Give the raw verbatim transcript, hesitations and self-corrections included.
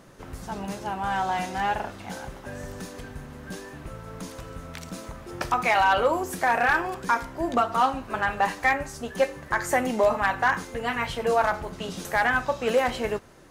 Sambungin sama eyeliner yang atas. Oke, lalu sekarang aku bakal menambahkan sedikit aksen di bawah mata dengan eyeshadow warna putih. Sekarang aku pilih eyeshadow